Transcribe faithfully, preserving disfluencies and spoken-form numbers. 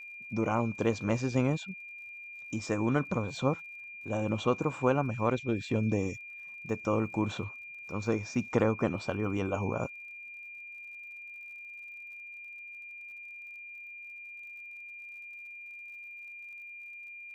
duraron tres meses en eso y según el profesor, la de nosotros fue la mejor exposición de, de todo el curso. Entonces sí creo que nos salió bien la jugada.